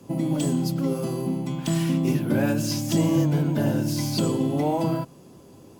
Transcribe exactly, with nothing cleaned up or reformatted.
Winds blow, it rests in a nest so warm.